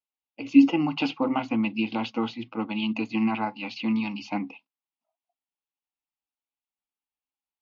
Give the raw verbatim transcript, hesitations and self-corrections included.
Existen muchas formas de medir las dosis provenientes de una radiación ionizante.